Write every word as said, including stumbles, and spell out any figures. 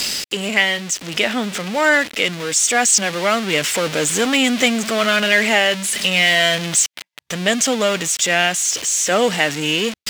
And we get home from work and we're stressed and overwhelmed. We have four bazillion things going on in our heads, and the mental load is just so heavy.